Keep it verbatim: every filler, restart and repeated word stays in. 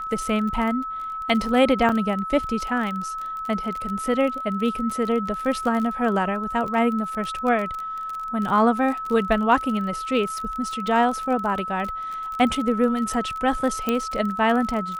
the same pen, and laid it down again fifty times, and had considered and reconsidered the first line of her letter without writing the first word, when Oliver, who had been walking in the streets with Mister Giles for a bodyguard, entered the room in such breathless haste and violent agi-